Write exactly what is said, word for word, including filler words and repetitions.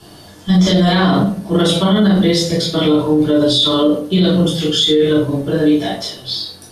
En general, corresponen a préstecs per la compra de sòl i la construcció i la compra d'habitatges.